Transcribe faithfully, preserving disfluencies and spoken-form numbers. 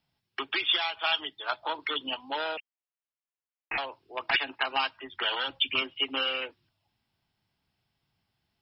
dubbii siyaasaa miti rakkoon keenya immoo waggaa shantamaattis gahoochi geessine